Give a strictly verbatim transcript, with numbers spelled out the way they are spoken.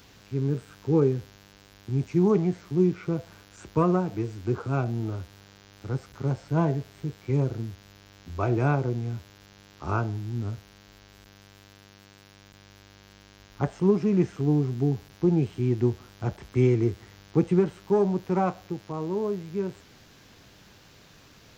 И мирское, ничего не слыша, спала бездыханно раскрасавица Кернь, болярыня Анна. Отслужили службу, панихиду отпели, по Тверскому тракту Полозья